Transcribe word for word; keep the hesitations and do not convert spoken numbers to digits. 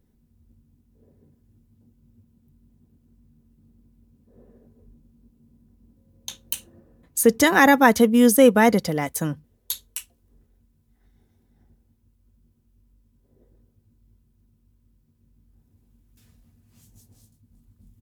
Sittin a raba ta biyu zai ba da talatin.